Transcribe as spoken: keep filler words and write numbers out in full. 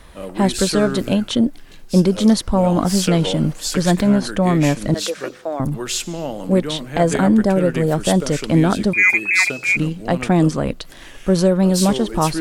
has preserved an ancient indigenous poem of his nation, presenting the storm myth in a different form, which, as undoubtedly authentic and not directly, I translate, preserving as much as possible